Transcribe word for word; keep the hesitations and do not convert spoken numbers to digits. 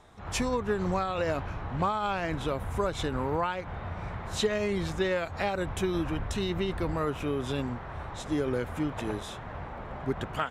Children, while their minds are fresh and ripe, change their attitudes with T V commercials and steal their futures with the pot.